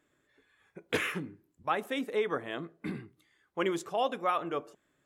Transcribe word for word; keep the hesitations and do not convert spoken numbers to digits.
By faith, Abraham, when he was called to go out into a place